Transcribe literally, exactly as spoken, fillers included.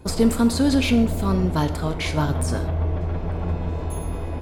Aus dem Französischen von Waltraud Schwarze.